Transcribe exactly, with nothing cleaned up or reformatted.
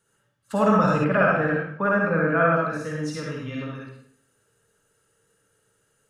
Formas de cráter pueden revelar la presencia de hielo del